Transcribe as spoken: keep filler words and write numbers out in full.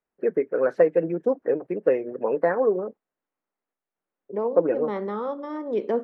cái việc là xây kênh YouTube để mà kiếm tiền quảng cáo luôn á. Đúng, nhưng mà nó nó nhiều đôi